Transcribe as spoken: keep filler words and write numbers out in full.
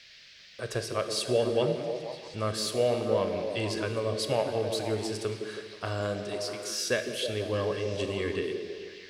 I tested like Swan one. Now Swan one is another smart home security system, and it's exceptionally well engineered. It